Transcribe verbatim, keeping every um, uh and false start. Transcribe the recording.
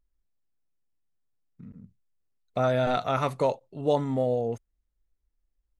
Hmm. I uh, I have got one more